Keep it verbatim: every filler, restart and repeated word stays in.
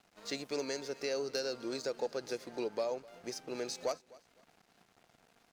chegue pelo menos até a rodada dois da Copa Desafio Global, vença pelo menos quatro